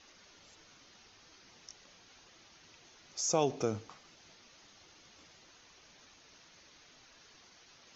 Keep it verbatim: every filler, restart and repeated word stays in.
салта